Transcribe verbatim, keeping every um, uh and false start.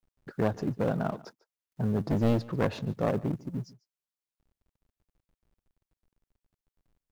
creatic burnout, and the disease progression of diabetes.